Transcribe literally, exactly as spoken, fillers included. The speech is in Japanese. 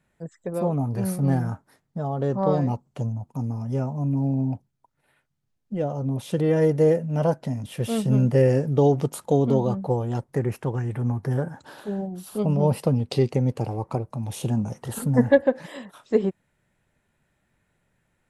ですけど、そうなんうですね。んうん。いや、あれどうはい。なってんのかな。いや、あの、いや、あの、知り合いで奈良県出身うんうん。で動物行動学うんうん。をやってる人がいるので、うん。うそんうん。の人に聞いてみたらわかるかもしれないですね。ぜひ